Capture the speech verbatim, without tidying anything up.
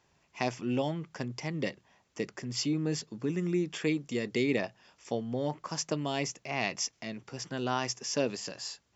have long contended that consumers willingly trade their data for more customised ads and personalised services